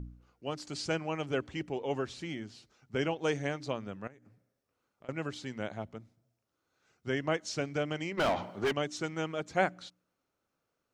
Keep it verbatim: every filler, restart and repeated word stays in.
wants to send one of their people overseas, they don't lay hands on them, right? I've never seen that happen. They might send them an email. They might send them a text.